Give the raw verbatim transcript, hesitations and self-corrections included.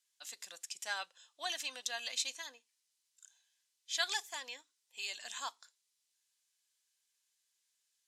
فكرة كتاب ولا في مجال لأي شيء ثاني. الشغلة الثانية هي الإرهاق.